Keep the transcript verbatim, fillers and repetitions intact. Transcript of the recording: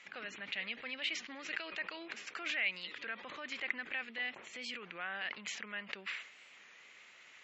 znaczenie, ponieważ jest muzyką taką z korzeni, która pochodzi tak naprawdę ze źródła instrumentów